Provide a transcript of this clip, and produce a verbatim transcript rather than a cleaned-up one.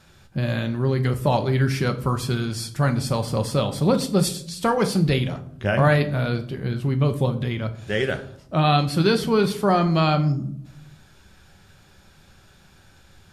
and really go thought leadership versus trying to sell, sell, sell. So let's let's start with some data. Okay. All right, uh, as we both love data. Data. Um, so this was from um,